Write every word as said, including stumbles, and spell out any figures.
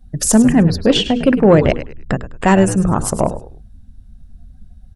I've sometimes wished I could avoid it, but that is impossible.